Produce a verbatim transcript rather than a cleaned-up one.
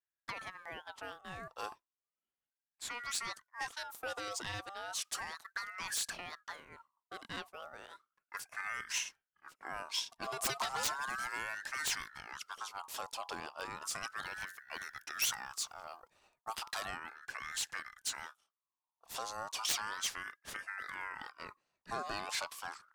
don't have a mortgage right now. Oh. So you're just like looking for those avenues to like a must-have in every way. Of course. Of course. And it's like that doesn't really have a place right now. It's because we're filtered down. I mean, it's not like we don't have the money to do so. It's, uh, we can get our own place, but it's, uh, it feels a little too serious for, for here and there. You're a leadership for